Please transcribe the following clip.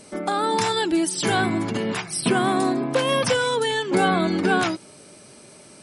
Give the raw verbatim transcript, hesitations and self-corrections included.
I wanna be strong, strong.